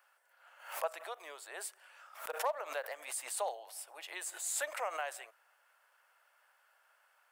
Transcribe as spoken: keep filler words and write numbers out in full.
But the good news is, the problem that M V C solves, which is synchronizing